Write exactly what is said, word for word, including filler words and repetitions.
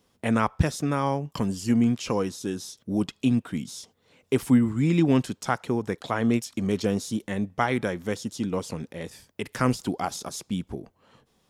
and our personal consuming choices would increase. If we really want to tackle the climate emergency and biodiversity loss on Earth, it comes to us as people.